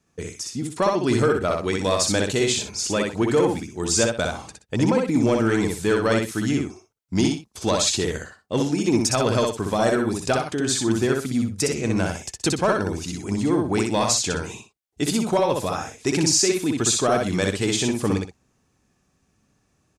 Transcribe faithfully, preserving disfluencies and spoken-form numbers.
You've probably heard about weight loss medications like Wegovy or Zepbound, and you might be wondering if they're right for you. Meet PlushCare, a leading telehealth provider with doctors who are there for you day and night to partner with you in your weight loss journey. If you qualify, they can safely prescribe you medication from the